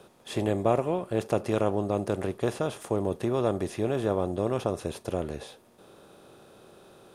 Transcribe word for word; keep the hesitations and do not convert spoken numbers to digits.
Sin embargo, esta tierra abundante en riquezas fue motivo de ambiciones y abandonos ancestrales.